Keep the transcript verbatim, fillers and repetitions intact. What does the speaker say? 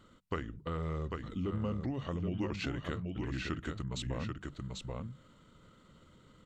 طيب آه طيب لما نروح على موضوع الشركة، موضوع شركة النصبان، شركة النصبان